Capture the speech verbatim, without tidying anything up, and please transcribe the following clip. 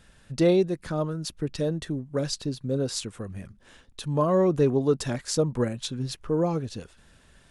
Today the Commons pretend to wrest his minister from him. Tomorrow they will attack some branch of his prerogative.